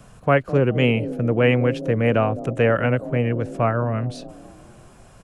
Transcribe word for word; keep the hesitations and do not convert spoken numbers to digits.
quite clear to me, from the way in which they made off, that they are unacquainted with firearms.